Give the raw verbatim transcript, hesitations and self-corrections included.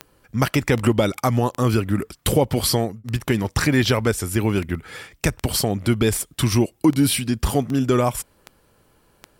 Market cap global à moins un virgule trois pour cent. Bitcoin en très légère baisse à zéro virgule quatre pour cent de baisse, toujours au-dessus des trente mille dollars.